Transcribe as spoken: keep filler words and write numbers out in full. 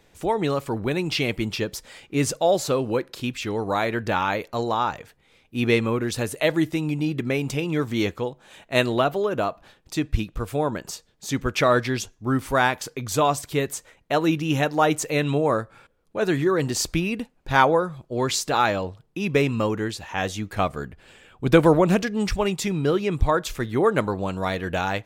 Formula for winning championships is also what keeps your ride or die alive. eBay Motors has everything you need to maintain your vehicle and level it up to peak performance. Superchargers, roof racks, exhaust kits, L E D headlights, and more. Whether you're into speed, power, or style, eBay Motors has you covered. With over one hundred twenty-two million parts for your number one ride or die,